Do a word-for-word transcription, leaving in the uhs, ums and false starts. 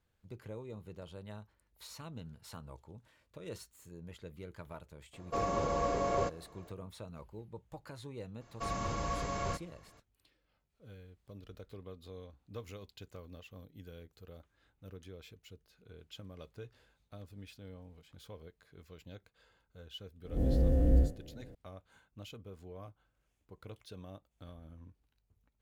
gdy kreują wydarzenia w samym Sanoku. To jest, myślę, wielka wartość z kulturą w Sanoku, bo pokazujemy to, co u nas jest. Pan redaktor bardzo dobrze odczytał naszą ideę, która narodziła się przed trzema laty, a wymyślił ją właśnie Sławek Woźniak, szef Biura Wystaw Artystycznych, a nasze B W A po kropce ma um,